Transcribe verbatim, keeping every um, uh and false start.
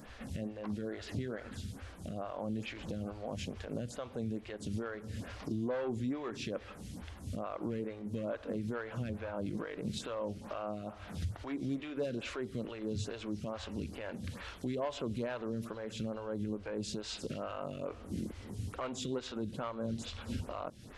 and then various hearings uh, on issues down in Washington. That's something that gets a very low viewership uh, rating, but a very high value rating. So uh, we, we do that as frequently as, as we possibly can. We also gather information on a regular basis, uh, unsolicited comments, uh,